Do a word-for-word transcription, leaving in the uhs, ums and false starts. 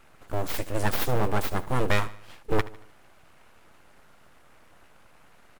kusikiliza kusoma basi na kwamba